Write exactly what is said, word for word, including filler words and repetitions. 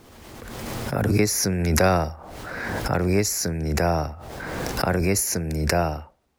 알겠습니다. 알겠습니다. 알겠습니다.